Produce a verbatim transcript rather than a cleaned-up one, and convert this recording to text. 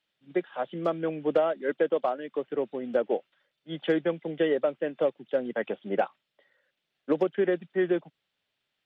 이백사십만 명보다 십 배 더 많을 것으로 보인다고 이 질병통제예방센터 국장이 밝혔습니다. 로버트 레드필드 국